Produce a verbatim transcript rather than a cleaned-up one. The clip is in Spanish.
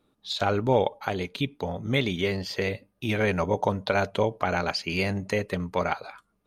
Salvó al equipo melillense y renovó contrato para la siguiente temporada.